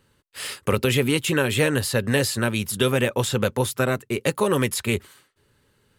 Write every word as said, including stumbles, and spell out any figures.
Protože většina žen se dnes navíc dovede o sebe postarat i ekonomicky,